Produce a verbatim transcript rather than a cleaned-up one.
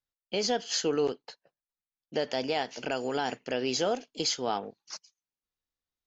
És absolut, detallat, regular, previsor i suau.